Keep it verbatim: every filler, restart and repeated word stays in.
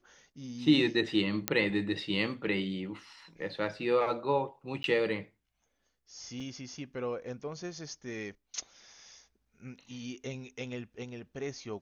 Sí, Y desde siempre, desde siempre. Y uf, eso ha sido algo muy chévere. sí, sí, sí, pero entonces, este, mm, y en, en el, en el precio,